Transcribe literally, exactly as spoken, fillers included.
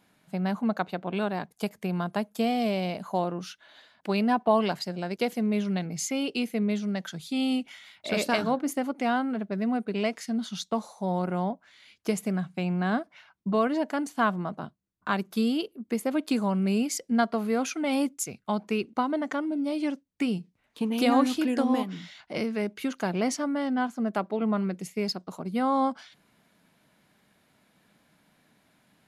Αθήνα έχουμε κάποια πολύ ωραία και κτήματα και χώρους που είναι απόλαυση, δηλαδή και θυμίζουν νησί ή θυμίζουν εξοχή. Ε, εγώ πιστεύω ότι αν, ρε παιδί μου, επιλέξεις ένα σωστό χώρο και στην Αθήνα, μπορείς να κάνεις θαύματα. Αρκεί, πιστεύω, και οι γονείς να το βιώσουν έτσι, ότι πάμε να κάνουμε μια γιορτή. Και, και όχι το ε, ποιους καλέσαμε να έρθουν τα πούλμαν με τις θείες από το χωριό.